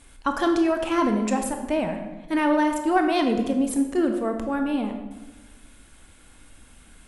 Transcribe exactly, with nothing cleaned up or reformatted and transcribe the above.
I'll come to your cabin and dress up there, and I will ask your mammy to give me some food for a poor man."